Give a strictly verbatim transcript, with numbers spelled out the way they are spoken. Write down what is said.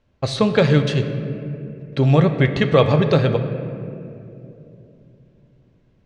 ଆଶଙ୍କା ହେଉଛି ତୁମର ପିଠି ପ୍ରଭାବିତ ହେବ।